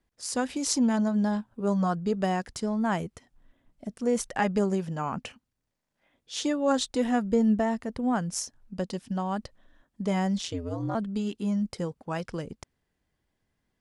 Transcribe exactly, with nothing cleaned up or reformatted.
Sofia Semyonovna will not be back till night. At least I believe not. She was to have been back at once, but if not, then she will not be in till quite late.